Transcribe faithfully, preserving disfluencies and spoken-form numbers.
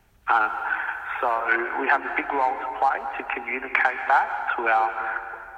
Uh, so we have a big role to play to communicate that to our